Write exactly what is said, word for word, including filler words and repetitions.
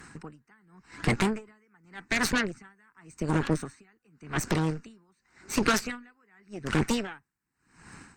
metropolitano, que atenderá de manera personalizada a este grupo social en temas preventivos, situación laboral y educativa.